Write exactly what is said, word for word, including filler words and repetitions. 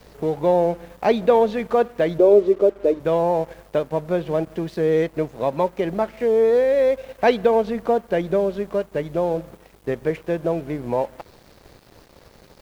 fourgon. Aïe dans une côte, aïe dans une côte, aïe dans. T'as pas besoin de tousser, nous fera manquer le marché. Aïe dans une côte, aïe dans une côte, aïe dans. Dépêche-toi donc vivement.